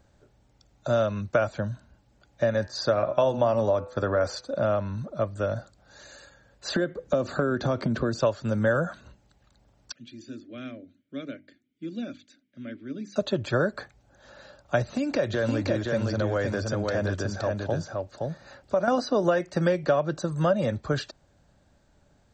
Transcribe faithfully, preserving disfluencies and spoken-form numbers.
um, bathroom, and it's uh, all monologue for the rest um, of the strip of her talking to herself in the mirror. And she says, "Wow, Ruddock, you left. Am I really such a jerk? I think I generally think do I things in a way that's in a way intended, that's intended as helpful, but I also like to make gobbets of money and push